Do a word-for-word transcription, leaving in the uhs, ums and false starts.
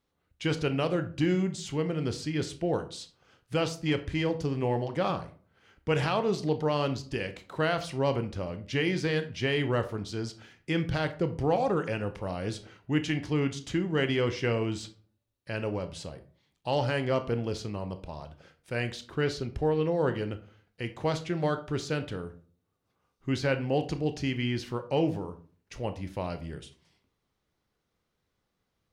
Just another dude swimming in the sea of sports. Thus the appeal to the normal guy. But how does LeBron's dick, Kraft's rub and tug, Jay's Aunt Jay references impact the broader enterprise, which includes two radio shows and a website? I'll hang up and listen on the pod. Thanks, Chris in Portland, Oregon, a question mark presenter who's had multiple T Vs for over twenty-five years.